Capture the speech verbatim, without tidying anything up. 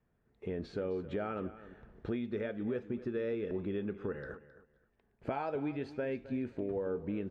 And so, John, I'm pleased to have you with me today, and we'll get into prayer. Father, we just thank you for being